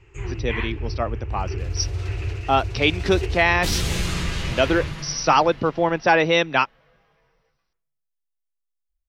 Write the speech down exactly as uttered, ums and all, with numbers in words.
Positivity. We'll start with the positives. Uh, Caden Cook Cash, another solid performance out of him. Not